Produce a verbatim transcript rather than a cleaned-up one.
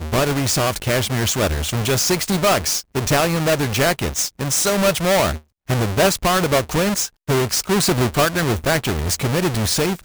Buttery soft cashmere sweaters from just sixty bucks, Italian leather jackets, and so much more. And the best part about Quince, they exclusively partner with factories committed to safe,